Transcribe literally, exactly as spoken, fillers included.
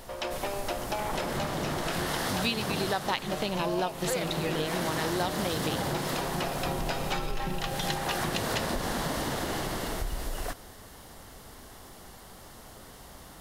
Really, really love that kind of thing, and I love the sound of your navy one. I love navy.